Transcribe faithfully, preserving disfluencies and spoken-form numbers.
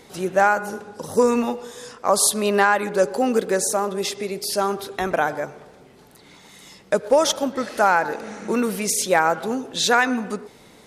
De idade rumo ao seminário da Congregação do Espírito Santo em Braga. Após completar o noviciado, Jaime